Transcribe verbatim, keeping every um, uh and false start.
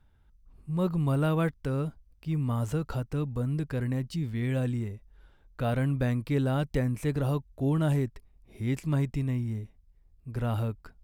मग मला वाटतं की माझं खातं बंद करण्याची वेळ आलीये, कारण बँकेला त्यांचे ग्राहक कोण आहेत हेच माहिती नाहीये. ग्राहक